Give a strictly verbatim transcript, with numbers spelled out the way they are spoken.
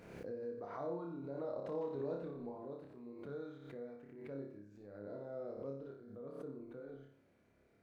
بحاول ان انا اطور دلوقتي من مهاراتي في المونتاج كتكنيكاليتيز. يعني انا بدرس درست المونتاج